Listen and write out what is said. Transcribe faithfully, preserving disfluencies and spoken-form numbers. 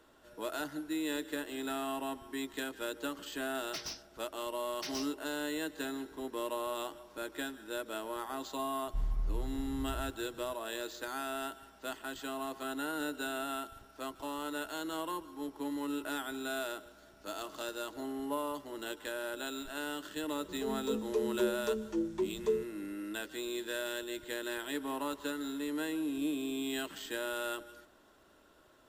وأهديك إلى ربك فتخشى فأراه الآية الكبرى فكذب وعصى ثم أدبر يسعى فحشر فنادى فقال أنا ربكم الأعلى فأخذه الله نكال الآخرة والأولى إن في ذلك لعبرة لمن يخشى.